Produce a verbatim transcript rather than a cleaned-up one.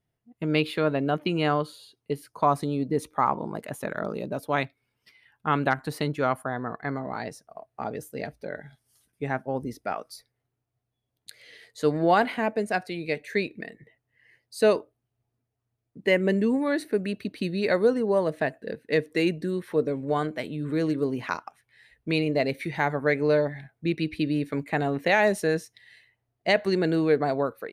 and make sure that nothing else is causing you this problem, like I said earlier. That's why um, doctor sends you out for M R Is, obviously, after you have all these bouts. So what happens after you get treatment? So the maneuvers for B P P V are really well effective if they do for the one that you really, really have. Meaning that if you have a regular B P P V from canalithiasis, Epley maneuver might work for